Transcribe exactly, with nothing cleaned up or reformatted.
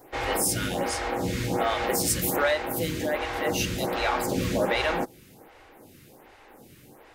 this size. Um, this is a thread fin dragonfish, Echiostoma barbatum.